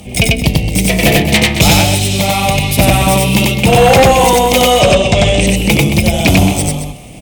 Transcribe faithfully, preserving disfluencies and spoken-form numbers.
Riding around town with all the way through town.